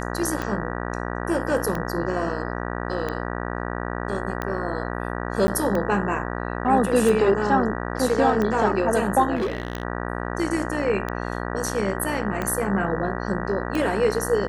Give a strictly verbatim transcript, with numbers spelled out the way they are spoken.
就是很各各种族的呃的那个合作伙伴吧，然后就需要到、哦、对对对需要到有这样子的人，对对对，而且在马来西亚嘛，我们很多越来越就是